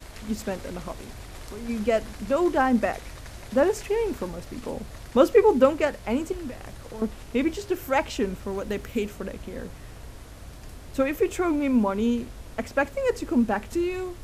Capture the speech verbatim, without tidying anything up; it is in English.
you spent in a hobby, where you get no dime back. That is cheating for most people. Most people don't get anything back, or maybe just a fraction for what they paid for that gear. So if you throw me money expecting it to come back to you,